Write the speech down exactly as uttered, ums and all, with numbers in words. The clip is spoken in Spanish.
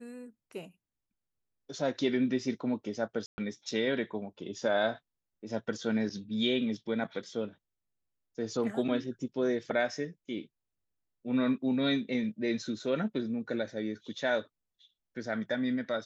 Mm, ¿Qué? O sea, quieren decir como que esa persona es chévere, como que esa, esa persona es bien, es buena persona. Entonces son como ese Ah, tipo de frases que uno, uno en, en, en su zona pues nunca las había escuchado. Pues a mí también me pasó